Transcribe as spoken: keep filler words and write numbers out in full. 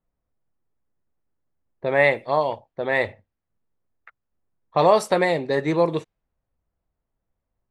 تمام، اه تمام. خلاص تمام، ده دي برضو